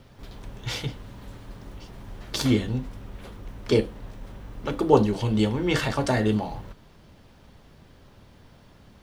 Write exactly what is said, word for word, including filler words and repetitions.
เขียนเก็บแล้วก็บ่นอยู่คนเดียวไม่มีใครเข้าใจเลยหมอ